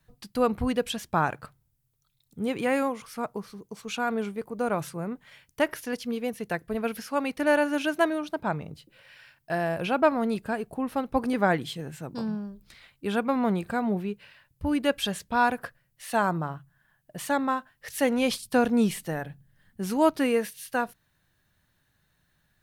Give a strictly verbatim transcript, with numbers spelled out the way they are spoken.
tytułem Pójdę przez park. Nie, ja ją już usłyszałam już w wieku dorosłym. Tekst leci mniej więcej tak, ponieważ wysłałam jej tyle razy, że znam ją już na pamięć. E, żaba Monika i Kulfon pogniewali się ze sobą. Mm. I żaba Monika mówi, pójdę przez park sama. Sama chcę nieść tornister. Złoty jest staw